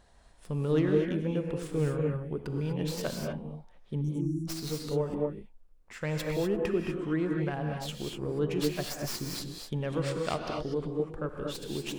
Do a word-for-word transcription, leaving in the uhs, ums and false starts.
Familiar even to buffoonery with the meanest sentinel, he needs his authority. Transported to a degree of madness with religious ecstasies, he never forgot the political purpose to which